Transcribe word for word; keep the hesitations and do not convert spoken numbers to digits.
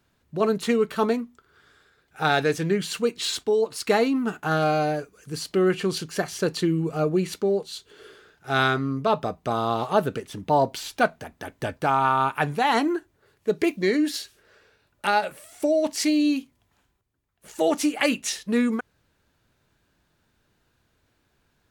one and two are coming. Uh, there's a new Switch Sports game, uh, the spiritual successor to uh, Wii Sports. Um, ba ba ba, other bits and bobs, da da da da da. And then the big news: uh, forty, forty-eight new.